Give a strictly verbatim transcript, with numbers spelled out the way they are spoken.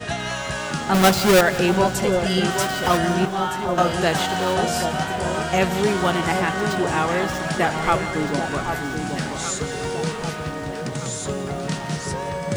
Unless you're able to eat a lot of vegetables every one and a half to two hours, that probably won't work.